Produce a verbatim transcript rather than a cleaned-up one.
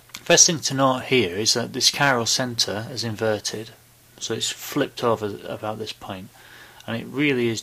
First thing to note here is that this chiral center is inverted, so it's flipped over about this point, and it really is